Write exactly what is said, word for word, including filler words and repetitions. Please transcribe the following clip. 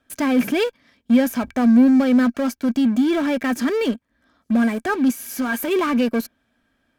स्टाइल्सले यस हप्ता मुम्बईमा प्रस्तुति दिइरहेका छन् नि। मलाई त विश्वासै लागेको